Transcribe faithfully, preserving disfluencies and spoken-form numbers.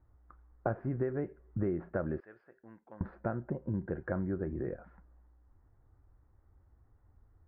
Así debe de establecerse un constante intercambio de ideas.